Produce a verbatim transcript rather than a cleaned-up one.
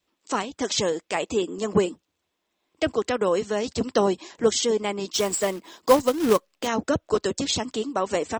phải thực sự cải thiện nhân quyền. Trong cuộc trao đổi với chúng tôi, luật sư Nancy Jensen, cố vấn luật cao cấp của Tổ chức Sáng kiến Bảo vệ Pháp